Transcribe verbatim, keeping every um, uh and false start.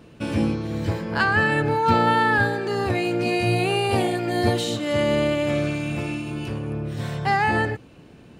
I'm wandering in the shade.